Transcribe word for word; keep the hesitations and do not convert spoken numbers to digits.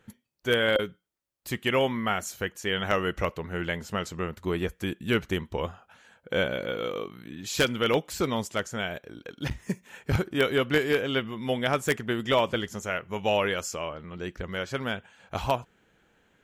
inte tycker om Mass Effect-serien, här har vi pratat om hur länge som helst, så behöver vi inte gå jättedjupt in på. Uh, kände väl också någon slags sån här jag, jag, jag blev, eller många hade säkert blivit glada liksom så här, vad var det jag sa eller något liknande, men jag kände mig, jaha,